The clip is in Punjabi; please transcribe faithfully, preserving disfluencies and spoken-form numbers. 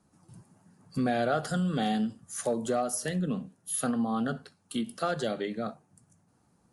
ਮੈਰਾਥਨ ਮੈਨ ਫ਼ੌਜਾ ਸਿੰਘ ਨੂੰ ਸਨਮਾਨਤ ਕੀਤਾ ਜਾਵੇਗਾ